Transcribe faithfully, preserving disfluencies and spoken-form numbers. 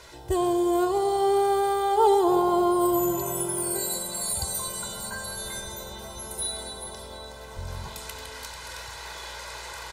The Lord.